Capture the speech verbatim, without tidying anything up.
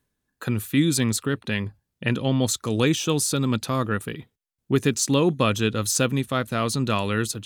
confusing scripting, and almost glacial cinematography. With its low budget of seventy-five thousand dollars,